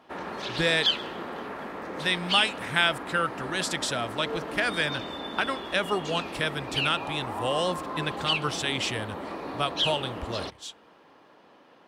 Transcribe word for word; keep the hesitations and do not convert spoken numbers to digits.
that they might have characteristics of. Like with Kevin, I don't ever want Kevin to not be involved in the conversation about calling plays.